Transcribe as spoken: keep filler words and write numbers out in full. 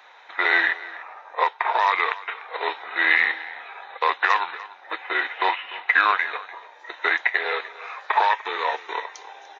they a product of the uh, government with a Social Security number that they can profit off of.